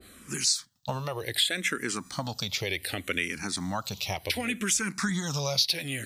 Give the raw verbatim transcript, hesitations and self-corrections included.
there's... Well, remember, Accenture is a publicly traded company. It has a market cap of... twenty percent per year the last ten years.